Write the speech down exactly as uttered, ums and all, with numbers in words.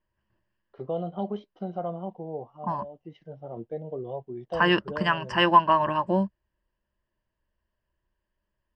그거는 하고 싶은 사람 하고, 어, 하기 싫은 사람 빼는 걸로 하고, 일단은 자유, 그냥 그러면은, 자유관광으로 하고,